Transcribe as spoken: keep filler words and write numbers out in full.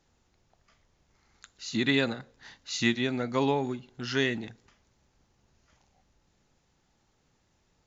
сирена сиреноголовый женя